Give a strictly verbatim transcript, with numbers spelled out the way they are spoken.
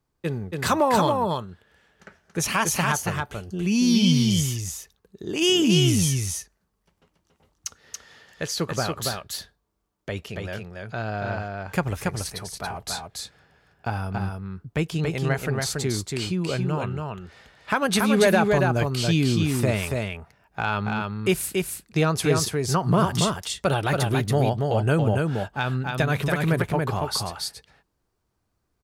Come on. Come on. This has, this to, has happen. to happen. Please. Please. Let's talk Let's about, talk about baking, baking though. though. Uh, a couple of couple things, of things to, talk to talk about. about. Um, um, baking, baking in reference, in reference to, to QAnon. How much have How you much read, have up, you read on up on the Q, Q thing? thing? Um, um, if if the answer, the answer is, is not much, not much, but I'd like, but to, I'd read like to read more or, or, no, or more, no more, um, um, then I can then recommend, I can recommend a podcast. A podcast.